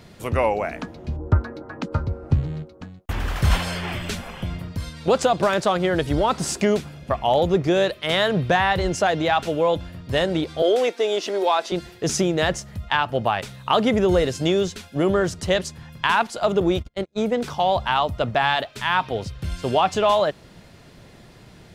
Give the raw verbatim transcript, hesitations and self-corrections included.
will go away. What's up, Brian Tong here, and if you want the scoop for all the good and bad inside the Apple world, then the only thing you should be watching is C NET's Apple Byte. I'll give you the latest news, rumors, tips, apps of the week, and even call out the bad apples. So watch it all at